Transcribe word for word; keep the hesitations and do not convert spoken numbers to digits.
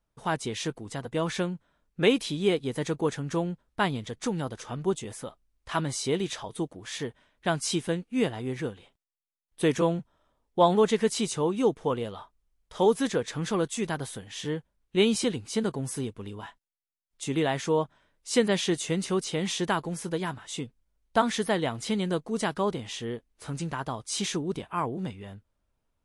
话解释股价的飙升，媒体业也在这过程中扮演着重要的传播角色，他们协力炒作股市，让气氛越来越热烈。最终，网络这颗气球又破裂了，投资者承受了巨大的损失，连一些领先的公司也不例外。举例来说，现在是全球前十大公司的亚马逊，当时在两千年的估价高点时曾经达到 七十五点二五美元，